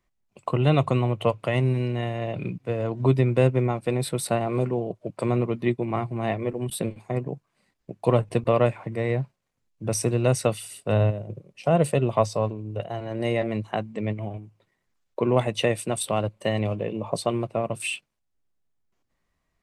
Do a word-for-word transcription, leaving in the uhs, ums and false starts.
كلنا كنا متوقعين ان بوجود امبابي مع فينيسيوس هيعملوا، وكمان رودريجو معاهم هيعملوا موسم حلو، والكرة هتبقى رايحة جاية. بس للأسف آه، مش عارف ايه اللي حصل، أنانية من حد منهم، كل واحد شايف نفسه على التاني، ولا ايه اللي حصل ما تعرفش.